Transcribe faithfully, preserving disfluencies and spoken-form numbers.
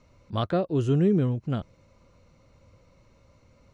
म्हाका अजूनय मेळूंक ना.